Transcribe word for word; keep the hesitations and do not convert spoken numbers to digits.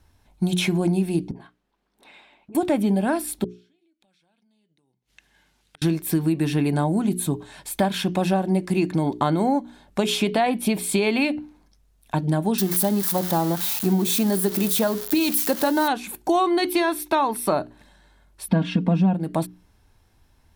Ничего не видно. Вот один раз тушили пожарный дом. Жильцы выбежали на улицу, старший пожарный крикнул: «А ну, посчитайте, все ли?» Одного жильца не хватало, и мужчина закричал: «Петька-то наш в комнате остался!» Старший пожарный пос...